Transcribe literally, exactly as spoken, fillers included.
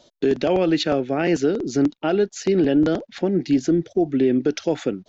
Bedauerlicherweise sind alle zehn Länder von diesem Problem betroffen.